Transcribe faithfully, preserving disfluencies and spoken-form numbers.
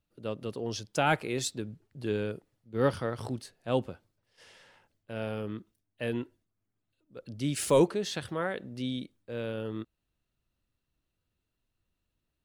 dat, dat onze taak is de, de burger goed helpen. Um, en die focus, zeg maar, die... Um,